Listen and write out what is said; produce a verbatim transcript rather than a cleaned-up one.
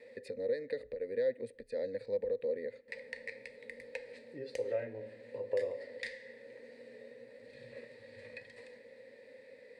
На ринках перевіряють у спеціальних лабораторіях. І вставляємо в апарат.